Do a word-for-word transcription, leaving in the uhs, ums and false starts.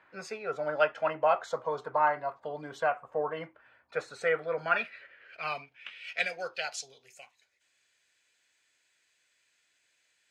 And see, it was only like twenty bucks opposed to buying a full new set for forty just to save a little money. Um, and it worked absolutely fine.